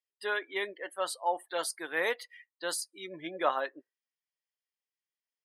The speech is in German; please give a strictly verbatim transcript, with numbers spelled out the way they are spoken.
irgendetwas auf das Gerät, das ihm hingehalten